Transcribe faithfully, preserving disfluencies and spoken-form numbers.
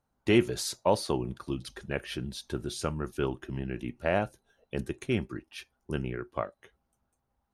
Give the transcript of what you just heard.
Davis also includes connections to the Somerville Community Path and the Cambridge Linear Park.